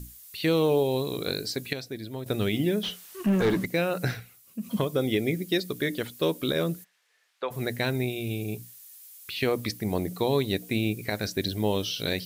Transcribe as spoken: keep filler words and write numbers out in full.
ποιο, σε ποιο αστερισμό ήταν ο ήλιος, mm. θεωρητικά, όταν γεννήθηκες, το οποίο και αυτό πλέον το έχουν κάνει πιο επιστημονικό, γιατί κάθε αστερισμός έχει